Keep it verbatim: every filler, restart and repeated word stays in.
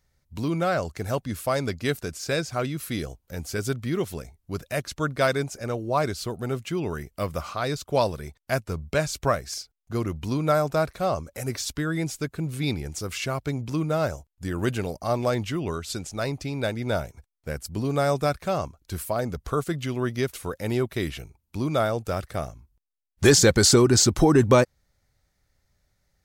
Blue Nile can help you find the gift that says how you feel and says it beautifully, with expert guidance and a wide assortment of jewelry of the highest quality at the best price. Go to Blue Nile dot com and experience the convenience of shopping Blue Nile, the original online jeweler since nineteen ninety-nine. That's Blue Nile dot com to find the perfect jewelry gift for any occasion. Blue Nile dot com. This episode is supported by